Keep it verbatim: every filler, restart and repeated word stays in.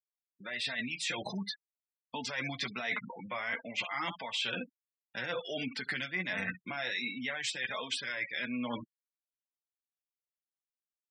wij zijn niet zo goed. Want wij moeten blijkbaar ons aanpassen hè, om te kunnen winnen. Maar juist tegen Oostenrijk en